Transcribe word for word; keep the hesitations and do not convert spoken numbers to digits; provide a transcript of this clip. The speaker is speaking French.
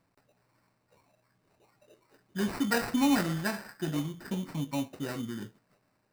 Le sous-bassement et les arcs des vitrines sont en pierre bleue.